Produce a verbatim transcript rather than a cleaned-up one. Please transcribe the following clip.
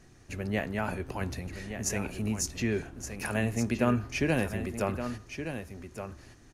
Netanyahu pointing and saying he needs due. Can anything be done? Should anything be done? Should anything be done?